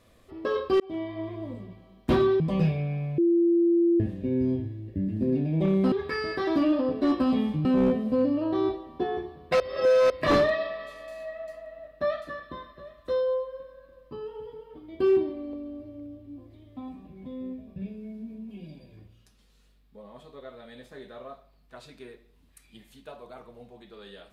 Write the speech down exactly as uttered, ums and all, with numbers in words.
Bueno, vamos a tocar también esta guitarra, casi que incita a tocar como un poquito de jazz.